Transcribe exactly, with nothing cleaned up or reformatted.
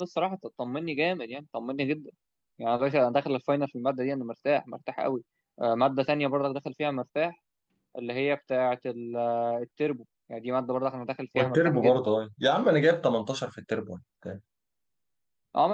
الصراحه طمني جامد يعني، طمني جدا. يعني يا باشا انا داخل الفاينل في الماده دي انا مرتاح مرتاح قوي. آه، ماده تانية برضك داخل فيها مرتاح، اللي هي بتاعه ال- آه، التربو. يعني دي ماده برضك انا داخل فيها مرتاح والتربو جدا. برضه أهي. يا عم انا جايب تمنتاشر في التربو. اه